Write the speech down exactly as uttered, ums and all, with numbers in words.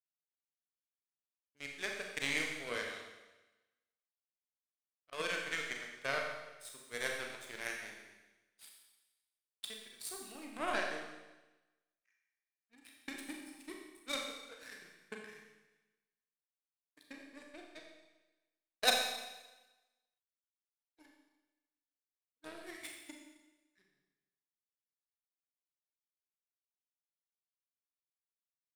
Mi Plata escribió un poema. Ahora creo que me está superando emocionalmente. Che, pero son muy malos.